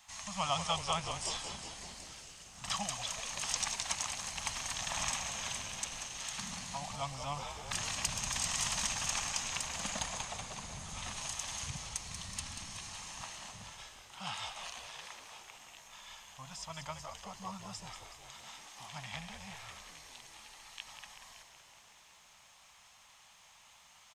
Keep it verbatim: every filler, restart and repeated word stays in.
Muss mal langsam sein, sonst tot. Auch langsam. Ich wollte das zwar eine ganze Abfahrt machen lassen, aber meine Hände, ey.